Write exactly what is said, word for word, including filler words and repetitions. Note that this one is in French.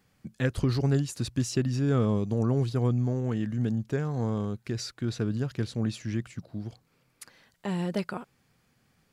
Être journaliste spécialisé euh, dans l'environnement et l'humanitaire, euh, qu'est-ce que ça veut dire? Quels sont les sujets que tu couvres? euh, D'accord.